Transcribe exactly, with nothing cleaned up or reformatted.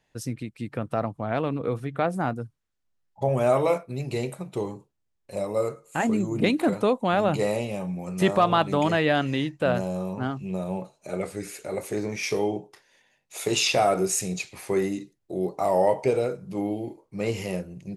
Assim, que, que cantaram com ela, eu, não- eu vi quase nada. Com ela, ninguém cantou. Ela Ai, foi ninguém única. cantou com ela? Ninguém, amor, Tipo a não, Madonna ninguém. e a Anitta. Não, Não. não. Ela fez, ela fez um show fechado, assim, tipo, foi o, a ópera do Mayhem.